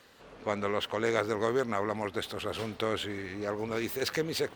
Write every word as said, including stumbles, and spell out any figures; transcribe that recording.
Cuando los colegas del gobierno hablamos de estos asuntos y, y alguno dice, es que mi sector